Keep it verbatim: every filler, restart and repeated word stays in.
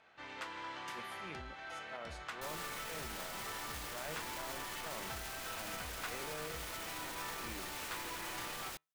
The film stars Ron Perlman, Bright Down Jones, and Beverly Hills.